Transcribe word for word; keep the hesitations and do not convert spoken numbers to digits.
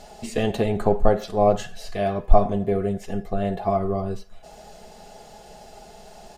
Centre incorporates large-scale apartment buildings and planned high-rise